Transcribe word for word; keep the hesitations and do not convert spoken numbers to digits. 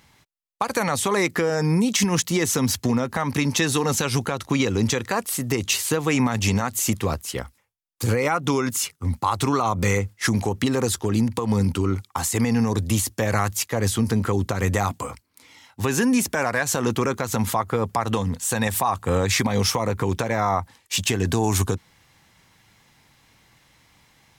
Partea nasoală e că nici nu știe să-mi spună cam prin ce zonă s-a jucat cu el. Încercați, deci, să vă imaginați situația. Trei adulți în patru labe și un copil răscolind pământul, asemenea unor disperați care sunt în căutare de apă. Văzând disperarea, se alătură ca să-mi facă, pardon, să ne facă și mai ușoară căutarea și cele două jucători.